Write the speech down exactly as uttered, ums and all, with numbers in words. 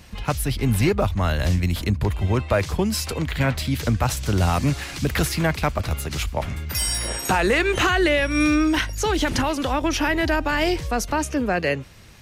hat sich in Seelbach mal ein wenig Input geholt. Bei Kunst und Kreativ im Bastelladen. Mit Christina Klappert hat sie gesprochen. Palim, palim. So, ich habe tausend Euro Scheine dabei. Was basteln wir denn?